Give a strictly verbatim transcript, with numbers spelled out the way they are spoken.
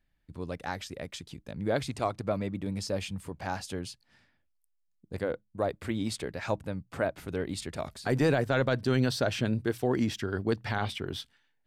people would like actually execute them. You actually talked about maybe doing a session for pastors, like a right pre-Easter, to help them prep for their Easter talks. I did. I thought about doing a session before Easter with pastors